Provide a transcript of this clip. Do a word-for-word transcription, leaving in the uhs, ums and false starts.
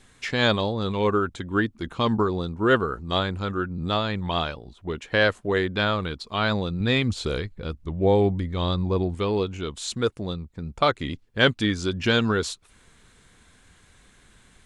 channel in order to greet the Cumberland River, nine hundred nine miles, which halfway down its island namesake at the woe-begone little village of Smithland, Kentucky, empties a generous